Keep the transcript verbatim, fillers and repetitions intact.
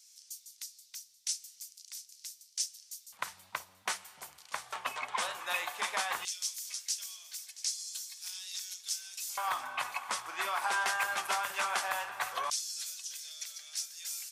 With your hands on your head.